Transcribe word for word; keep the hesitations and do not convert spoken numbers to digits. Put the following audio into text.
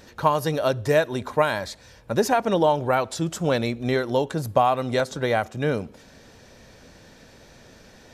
causing a deadly crash. Now, this happened along Route two twenty near Locust Bottom yesterday afternoon.